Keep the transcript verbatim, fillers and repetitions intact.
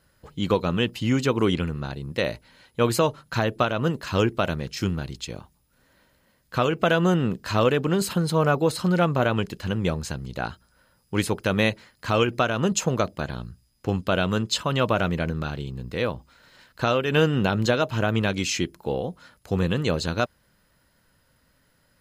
익어감을 비유적으로 이루는 말인데 여기서 가을바람은 가을바람의 준말이죠. 가을바람은 가을에 부는 선선하고 서늘한 바람을 뜻하는 명사입니다. 우리 속담에 가을바람은 총각바람, 봄바람은 처녀바람이라는 말이 있는데요. 가을에는 남자가 바람이 나기 쉽고 봄에는 여자가